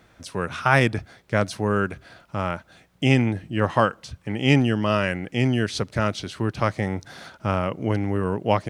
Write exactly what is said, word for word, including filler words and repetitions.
God's word. Hide God's word uh, in your heart and in your mind, in your subconscious. We were talking uh, when we were walking